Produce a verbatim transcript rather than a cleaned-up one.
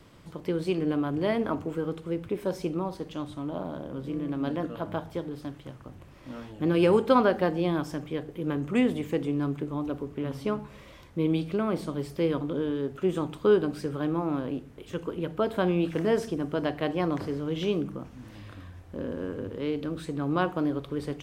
Portée aux îles de la Madeleine, on pouvait retrouver plus facilement cette chanson-là aux îles de la Madeleine à partir de Saint-Pierre. Quoi. Oui. Maintenant, il y a autant d'Acadiens à Saint-Pierre, et même plus, du fait d'une nombre plus grande de la population, mais les Miquelons, ils sont restés en, euh, plus entre eux, donc c'est vraiment... Euh, il n'y a pas de famille miquelonnaise qui n'a pas d'Acadiens dans ses origines, quoi. Euh, et donc c'est normal qu'on ait retrouvé cette